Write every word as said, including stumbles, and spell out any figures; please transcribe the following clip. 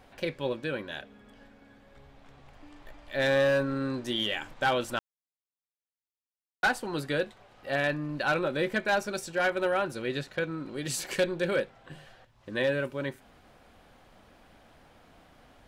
capable of doing that. And yeah, that was not. Last one was good, and I don't know. They kept asking us to drive in the runs, and we just couldn't. We just couldn't do it, and they ended up winning.